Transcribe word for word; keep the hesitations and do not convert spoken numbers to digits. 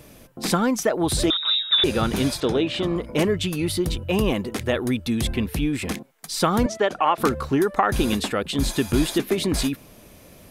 Signs that will save on installation, energy usage, and that reduce confusion. Signs that offer clear parking instructions to boost efficiency